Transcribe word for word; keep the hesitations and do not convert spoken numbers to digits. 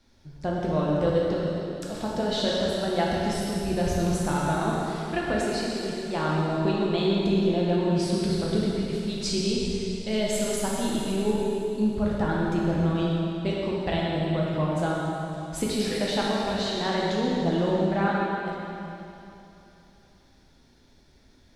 Tante volte ho detto, ho fatto la scelta sbagliata, che stupida sono stata, no? Però poi se ci riflettiamo, quei momenti che noi abbiamo vissuto, soprattutto i più difficili, eh, sono stati i più importanti per noi, per comprendere qualcosa. Se ci lasciamo trascinare giù dall'ombra,